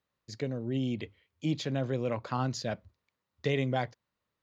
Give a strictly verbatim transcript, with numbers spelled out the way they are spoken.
He's gonna read each and every little concept dating back